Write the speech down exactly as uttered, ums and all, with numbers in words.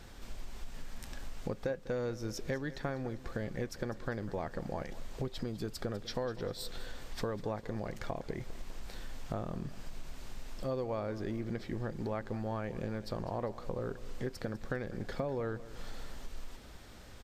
What that does is every time we print, it's going to print in black and white, which means it's going to charge us for a black and white copy. Um, otherwise, even if you print in black and white and it's on auto color, it's going to print it in color